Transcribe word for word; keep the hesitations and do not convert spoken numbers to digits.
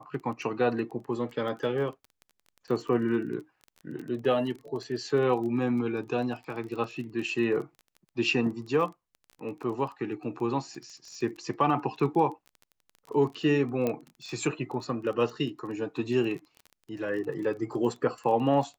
Après, quand tu regardes les composants qu'il y a à l'intérieur, que ce soit le, le, le- le dernier processeur ou même la dernière carte graphique de chez, euh, de chez Nvidia, on peut voir que les composants, c'est c'est- c'est pas n'importe quoi. Ok, bon, c'est sûr qu'il consomme de la batterie. Comme je viens de te dire, il, il a, il a, il a des grosses performances.